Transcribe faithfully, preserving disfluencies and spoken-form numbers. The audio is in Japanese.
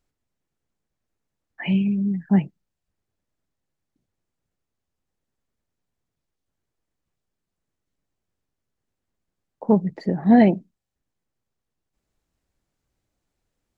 へえ、はい。好物、はい。